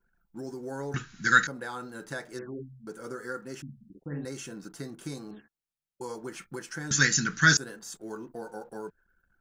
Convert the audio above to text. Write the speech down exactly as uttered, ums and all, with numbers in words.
rule the world. They're going to come down and attack Israel with other Arab nations, the ten nations, the ten kings, uh, which which translates into presidents or or or, or